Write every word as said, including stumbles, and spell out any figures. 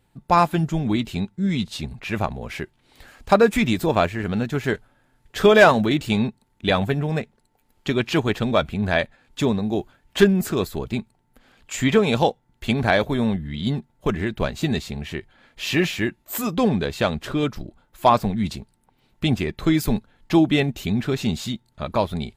八分钟违停预警执法模式。它的具体做法是什么呢？就是车辆违停两分钟内，这个智慧城管平台就能够侦测锁定，取证以后，平台会用语音或者是短信的形式，实时自动的向车主发送预警，并且推送周边停车信息啊，告诉你